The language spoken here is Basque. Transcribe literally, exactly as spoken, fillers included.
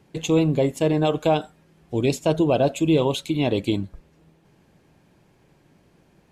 Ospetsuen gaitzaren aurka, ureztatu baratxuri egoskinarekin.